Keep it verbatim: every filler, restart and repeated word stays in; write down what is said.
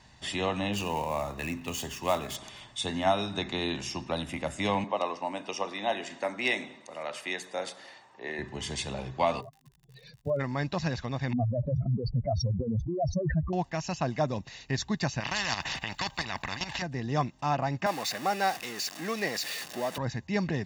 lesiones o a delitos sexuales, señal de que su planificación para los momentos ordinarios y también para las fiestas eh, pues es el adecuado. Por el momento se desconocen más datos de este caso. Buenos días, soy Jacobo Casa Salgado. Escuchas Herrera en COPE, la provincia de León. Arrancamos semana, es lunes cuatro de septiembre.